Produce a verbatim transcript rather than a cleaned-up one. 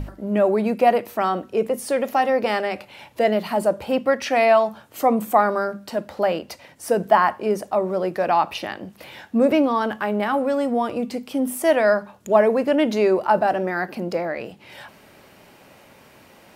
Know where you get it from. If it's certified organic, then it has a paper trail from farmer to plate. So that is a really good option. Moving on, I now really want you to consider, what are we going to do about American dairy?